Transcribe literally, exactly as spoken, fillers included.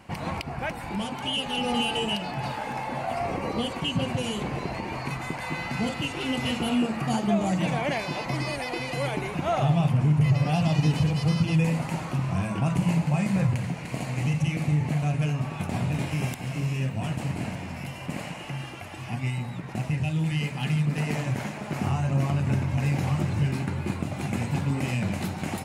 மத்திய கல்லூரி அணியினர் வெற்றி பெற்று வெற்றி கிண்ணத்தை தருகிறார்கள். போட்டியிலே மத்திய வாய்ந்தர்கள் வெற்றி இருக்கின்றார்கள். அவர்களுக்கு என்னுடைய வாழ்த்து. அங்கே மத்திய கல்லூரி அணியினுடைய ஆதரவாளர்கள் பழைய மாணவர்கள்